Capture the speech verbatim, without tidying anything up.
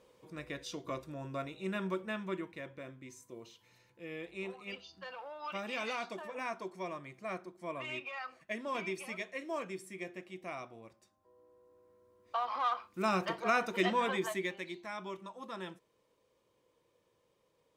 neked sokat mondani. Én nem, vagy, nem vagyok ebben biztos. Én, ó, én... Isten, ó, várjál, látok, látok valamit, látok valamit. Igen, egy Maldív sziget, egy Maldív szigeteki tábort. Aha. Látok, látok egy Maldív szigeteki tábort, na oda nem